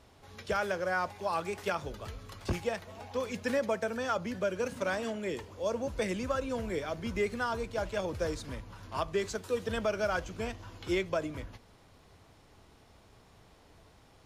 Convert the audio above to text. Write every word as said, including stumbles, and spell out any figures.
क्या लग रहा है आपको आगे क्या होगा, ठीक है। तो इतने बटर में अभी बर्गर फ्राई होंगे और वो पहली बार ही होंगे। अभी देखना आगे क्या क्या होता है इसमें। आप देख सकते हो इतने बर्गर आ चुके हैं एक बारी में।